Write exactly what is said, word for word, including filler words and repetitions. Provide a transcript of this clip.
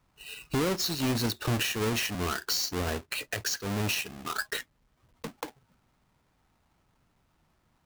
He also uses punctuation marks like exclamation mark.